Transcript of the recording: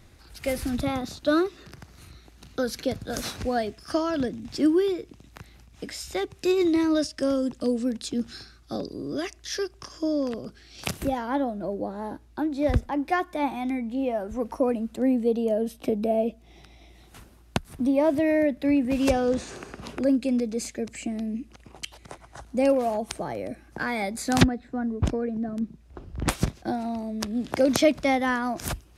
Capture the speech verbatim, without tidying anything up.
Let's get some tasks done. Let's get the swipe card. Let's do it. Accepted. Now let's go over to electrical. Yeah, I don't know why. I'm just, I got that energy of recording three videos today. The other three videos, link in the description. They were all fire. I had so much fun recording them. Um, go check that out.